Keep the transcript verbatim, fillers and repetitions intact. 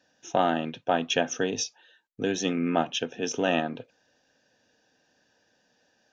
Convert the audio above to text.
fined by Jeffreys, losing much of his land.